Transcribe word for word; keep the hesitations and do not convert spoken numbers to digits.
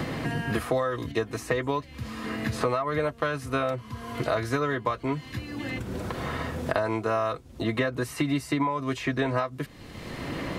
before we get disabled. So now we're gonna press the auxiliary button, and uh, you get the C D C mode, which you didn't have before.